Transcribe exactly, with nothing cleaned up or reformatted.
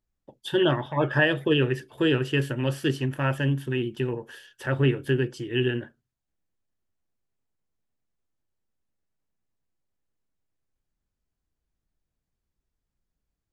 春暖花开会有会有些什么事情发生，所以就才会有这个节日呢？